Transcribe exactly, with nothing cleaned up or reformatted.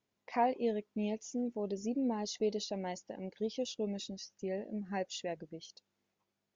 Karl-Erik Nielsen wurde siebenmal schwedischer Meister im griechisch-römischen Stil im Halbschwergewicht.